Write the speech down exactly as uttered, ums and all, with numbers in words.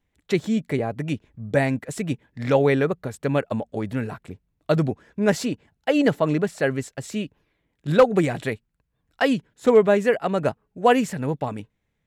ꯆꯍꯤ ꯀꯌꯥꯗꯒꯤ ꯕꯦꯡꯛ ꯑꯁꯤꯒꯤ ꯂꯣꯌꯦꯜ ꯑꯣꯏꯕ ꯀꯁꯇꯃꯔ ꯑꯃ ꯑꯣꯏꯗꯨꯅ ꯂꯥꯛꯂꯤ, ꯑꯗꯨꯕꯨ ꯉꯁꯤ ꯑꯩꯅ ꯐꯪꯂꯤꯕ ꯁꯔꯚꯤꯁ ꯑꯁꯤ ꯂꯧꯕ ꯌꯥꯗ꯭ꯔꯦ! ꯑꯩ ꯁꯨꯄꯔꯚꯥꯏꯖꯔ ꯑꯃꯒ ꯋꯥꯔꯤ ꯁꯥꯅꯕ ꯄꯥꯝꯃꯤ!